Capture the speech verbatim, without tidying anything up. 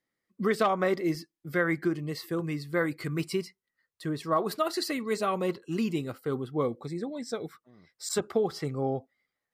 Riz Ahmed is very good in this film. He's very committed to his role. It's nice to see Riz Ahmed leading a film as well, because he's always sort of mm. supporting or